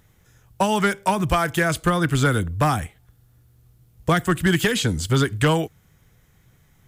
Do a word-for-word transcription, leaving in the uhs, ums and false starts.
All of it on the podcast, proudly presented by Blackfoot Communications. Visit go